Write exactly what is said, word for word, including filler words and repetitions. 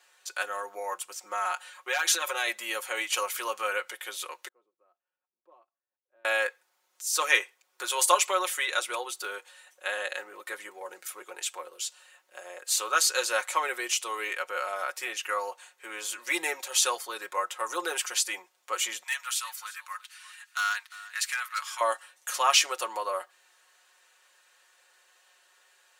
in our wards with Matt. We actually have an idea of how each other feel about it because of, because of that. But, uh, so hey, so we'll start spoiler free as we always do, uh, and we will give you a warning before we go into spoilers. Uh, so this is a coming of age story about a, a teenage girl who has renamed herself Ladybird. Her real name's Christine, but she's named herself Ladybird, and it's kind of about her clashing with her mother.